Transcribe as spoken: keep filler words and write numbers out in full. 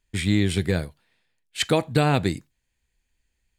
years ago. Scott Darby.